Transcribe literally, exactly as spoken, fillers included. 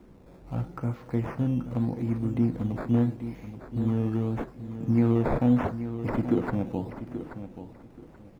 A classification kamu e-building management neuroscience Institute of Singapore.